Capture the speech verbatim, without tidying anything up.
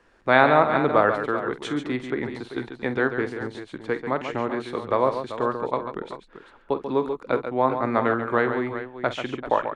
Lyanna and the barristers were too deeply interested in their business to take much notice of Bella's historical outburst, but looked at one another gravely as she departed.